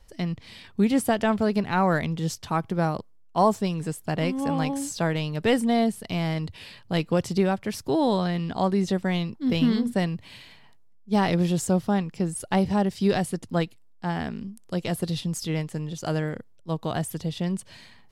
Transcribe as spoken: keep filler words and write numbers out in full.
And we just sat down for like an hour and just talked about all things aesthetics. Aww. And like starting a business and like what to do after school and all these different mm-hmm. things. And yeah, it was just so fun because I've had a few esthet- like um like esthetician students and just other local estheticians